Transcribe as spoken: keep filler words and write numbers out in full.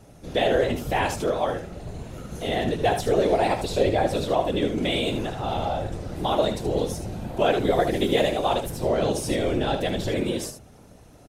better and faster art. And that's really what I have to show you guys. Those are all the new main uh, modeling tools. But we are going to be getting a lot of tutorials soon uh, demonstrating these.